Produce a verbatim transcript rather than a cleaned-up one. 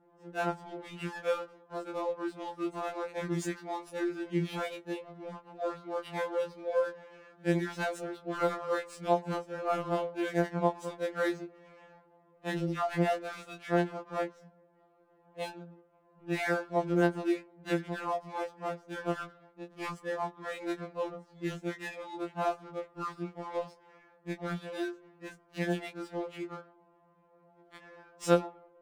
That's what we hear about as developers most of the time. Like every six months there's a new shiny thing, more, more, more cameras, more finger sensors, whatever, right, smell sensors, I don't know, they're gonna come up with something crazy. And on the other hand, there's a trend of price. And they are fundamentally, they're trying to optimize price, they're not, yes, they're upgrading the components, yes, they're getting a little bit faster, but first and foremost, the question is, is can they make this phone cheaper? So,